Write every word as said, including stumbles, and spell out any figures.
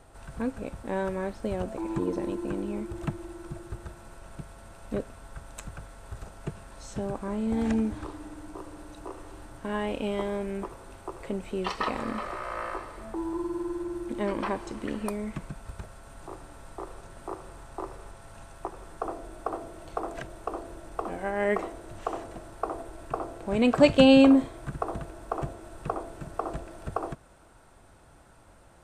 Okay, um, honestly, I don't think I can use anything in here. Nope. So I am... I am confused again. I don't have to be here. Arrgh. Point and click game.